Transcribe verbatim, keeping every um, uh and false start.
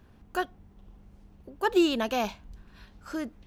ก็ก็ดีนะแกคือ